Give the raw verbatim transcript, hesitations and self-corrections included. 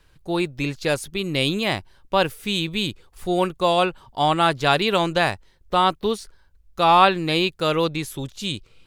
कोई दिलचस्पी नेईं ऐ पर फ्ही बी फोन काल औना जारी रौंह्‌दा ऐ, तां तुस 'काल नेईं करो' दी सूची